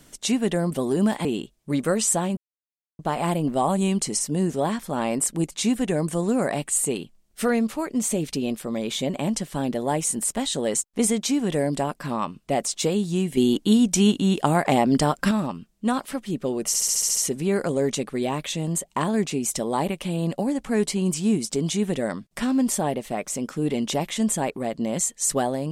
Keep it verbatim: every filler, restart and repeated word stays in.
Juvederm Voluma E. Reverse sign by adding volume to smooth laugh lines with Juvederm Volure X C. For important safety information and to find a licensed specialist, visit Juvederm dot com. That's J U V E D E R M dot com. Not for people with severe allergic reactions, allergies to lidocaine, or the proteins used in Juvederm. Common side effects include injection site redness, swelling,